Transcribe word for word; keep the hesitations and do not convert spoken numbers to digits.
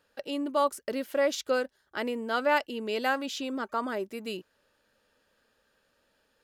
inbox refresh कर आनी नव्या ईमेलां विशीं म्हाका म्हायती दी